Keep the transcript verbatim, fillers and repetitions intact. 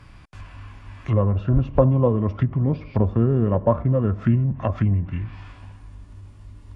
La versión española de los títulos procede de la página de Film Affinity.